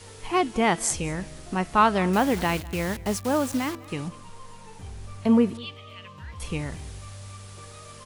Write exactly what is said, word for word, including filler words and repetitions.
had deaths here. My father and mother died here, as well as Matthew. And we've even had a birth here.